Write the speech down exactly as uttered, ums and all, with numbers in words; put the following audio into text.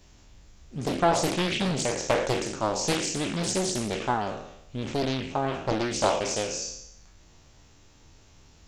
The prosecution is expected to call six witnesses in the trial, including five police officers.